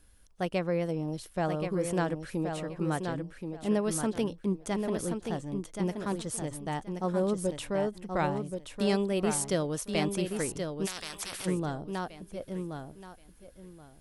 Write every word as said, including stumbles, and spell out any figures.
like every other English fellow like who is not a premature curmudgeon. And there was something indefinitely pleasant in the consciousness that, although a betrothed bride, the young lady still was fancy-free, in love, not a bit in love.